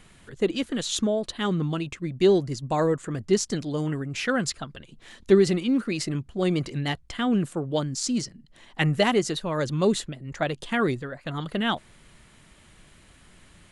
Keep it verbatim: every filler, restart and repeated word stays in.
that if in a small town the money to rebuild is borrowed from a distant loan or insurance company, there is an increase in employment in that town for one season, and that is as far as most men try to carry their economic analysis.